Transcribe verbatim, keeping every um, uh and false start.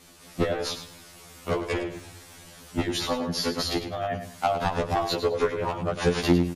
Yes. Okay. You summon sixty-nine out of a possible three hundred fifty.